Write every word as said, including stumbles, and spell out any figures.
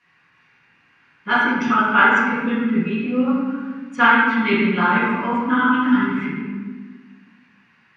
Das in Schwarz-Weiß gefilmte Video zeigt neben Live-Aufnahmen einen Film.